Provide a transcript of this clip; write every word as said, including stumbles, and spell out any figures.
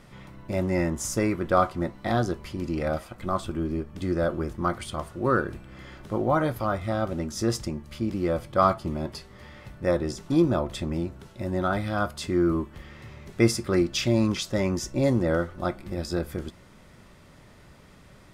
and then save a document as a P D F. I can also do, the, do that with Microsoft Word. But what if I have an existing P D F document that is emailed to me, and then I have to basically change things in there, like as if it was